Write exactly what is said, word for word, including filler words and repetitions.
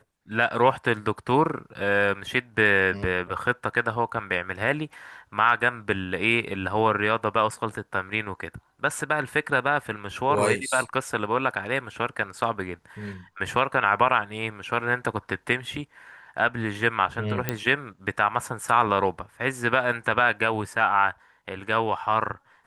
لا، روحت الدكتور، آه، مشيت ب... مم. ب... بخطة كده هو كان بيعملها لي، مع جنب الايه اللي هو الرياضة بقى وصلت التمرين وكده. بس بقى الفكرة بقى في المشوار، وهي دي بقى كويس. القصة اللي بقولك عليها. المشوار كان صعب جدا. مم. المشوار كان عبارة عن ايه؟ مشوار ان انت كنت بتمشي قبل الجيم عشان تروح مم. الجيم بتاع مثلا ساعة الا ربع، في عز بقى انت بقى الجو ساقعة، الجو حر،